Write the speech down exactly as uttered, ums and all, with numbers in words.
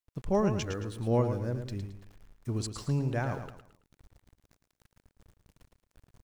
The porringer was more than empty. It was cleaned out.